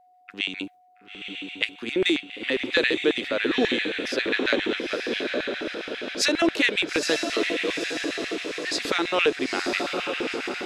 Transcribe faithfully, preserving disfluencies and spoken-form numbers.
Vini. E quindi meriterebbe di fare lui il segretario del partito. Se non che mi presento io, e si fanno le primarie.